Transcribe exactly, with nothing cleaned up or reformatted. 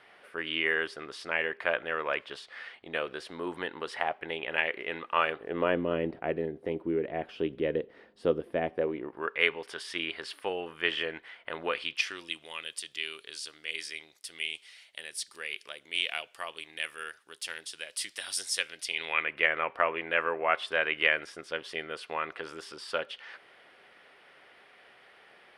for years and the Snyder Cut, and they were like, just, you know, this movement was happening, and I in I, in my mind I didn't think we would actually get it. So the fact that we were able to see his full vision and what he truly wanted to do is amazing to me, and it's great. Like me, I'll probably never return to that two thousand seventeen one again. I'll probably never watch that again since I've seen this one, because this is such